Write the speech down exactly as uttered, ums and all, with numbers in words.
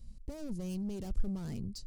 Belvane made up her mind.